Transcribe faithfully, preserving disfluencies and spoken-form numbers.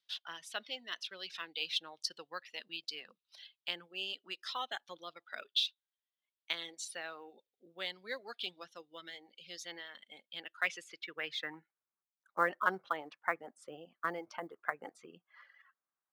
uh, something that's really foundational to the work that we do. And we, we call that the love approach. And so when we're working with a woman who's in a in a crisis situation or an unplanned pregnancy, unintended pregnancy,